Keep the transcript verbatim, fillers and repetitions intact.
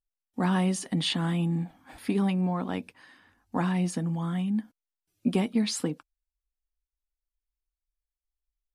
Rise and shine, feeling more like rise and wine. Get your sleep.